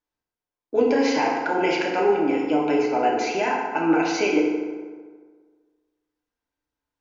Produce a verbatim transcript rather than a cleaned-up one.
Un traçat que uneix Catalunya i el País Valencià amb Marsella.